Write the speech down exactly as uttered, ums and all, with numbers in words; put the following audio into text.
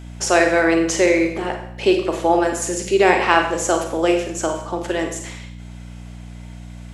over into that peak performance, because if you don't have the self-belief and self-confidence